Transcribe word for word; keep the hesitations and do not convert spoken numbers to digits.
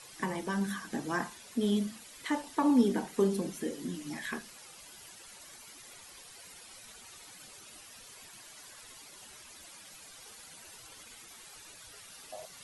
อะไรบ้างคะแบบว่ามีถ้าต้องมีแบบคนส่งเสริมอย่างเงี้ยค่ะ